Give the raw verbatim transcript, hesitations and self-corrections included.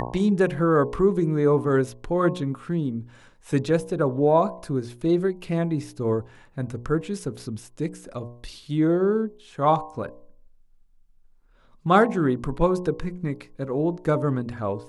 beamed at her approvingly over his porridge and cream, suggested a walk to his favorite candy store and the purchase of some sticks of pure chocolate. Marjorie proposed a picnic at Old Government House,